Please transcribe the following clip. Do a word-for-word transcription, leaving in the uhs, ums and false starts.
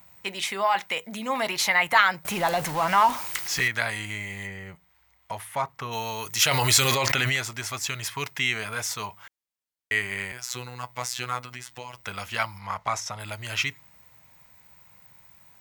e dieci volte, di numeri ce n'hai tanti dalla tua, no? Sì, dai, ho fatto, diciamo, mi sono tolte le mie soddisfazioni sportive, adesso eh, sono un appassionato di sport e la fiamma passa nella mia città.